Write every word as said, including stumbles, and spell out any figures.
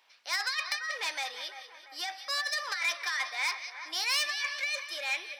எவர்டும் memory, எப்போதும் மறக்காத நினைவாற்றல் திறன்,